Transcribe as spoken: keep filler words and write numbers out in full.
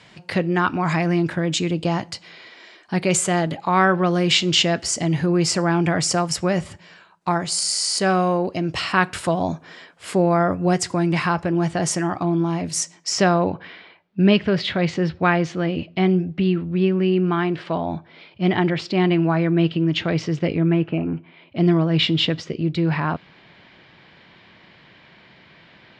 could not more highly encourage you to get. Like I said, our relationships and who we surround ourselves with are so impactful for what's going to happen with us in our own lives. So make those choices wisely and be really mindful in understanding why you're making the choices that you're making in the relationships that you do have.